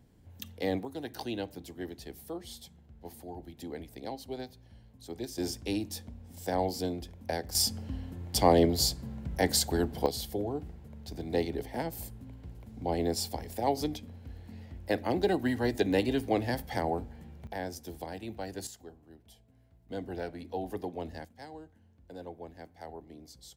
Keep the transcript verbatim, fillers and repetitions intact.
And we're going to clean up the derivative first before we do anything else with it. So this is eight thousand x times x squared plus four to the negative half minus five thousand. And I'm going to rewrite the negative one half power as dividing by the square root. Remember, that would be over the one half power, and then a one half power means